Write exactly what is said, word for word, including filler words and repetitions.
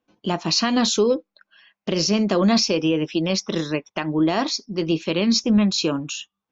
La façana sud presenta una sèrie de finestres rectangulars de diferents dimensions.